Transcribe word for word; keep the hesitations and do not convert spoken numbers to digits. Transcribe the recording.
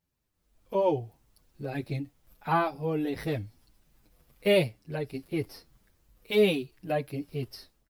O, like in Ahollechem. E, like in it. E, like in it.